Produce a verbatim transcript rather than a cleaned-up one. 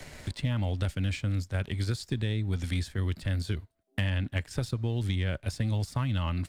YAML definitions that exist today with vSphere with Tanzu and accessible via a single sign-on